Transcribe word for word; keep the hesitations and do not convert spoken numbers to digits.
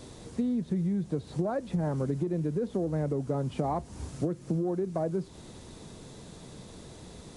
Thieves who used a sledgehammer to get into this Orlando gun shop were thwarted by this